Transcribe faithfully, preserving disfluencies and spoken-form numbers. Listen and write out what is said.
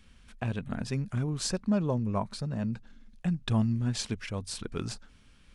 Agonizing, I will set my long locks on end, and don my slipshod slippers.